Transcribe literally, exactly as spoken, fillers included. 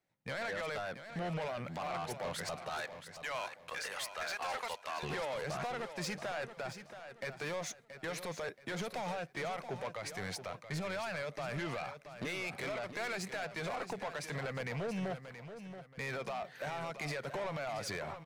Joo, ainakin oli mummolan varastosta tai joo, jostain autotallista. Joo, ja se tarkoitti sitä, että, että jos, jos, tuota, jos jotain haettiin arkkupakastimesta, niin se oli aina jotain hyvää. Niin, kyllä. Se tarkoitti aina sitä, että jos arkkupakastimille meni mummu, niin tota, hän haki sieltä kolmea asiaa.